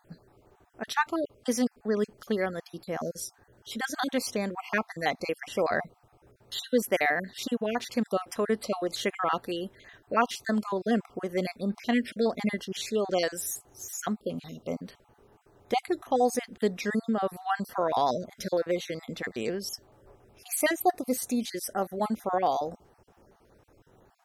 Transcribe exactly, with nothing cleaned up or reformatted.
But Chocolate isn't really clear on the details. She doesn't understand what happened that day for sure. She was there. She watched him go toe-to-toe with Shigaraki, watched them go limp within an impenetrable energy shield as something happened. Deku calls it the dream of One for All in television interviews. He says that the vestiges of One for All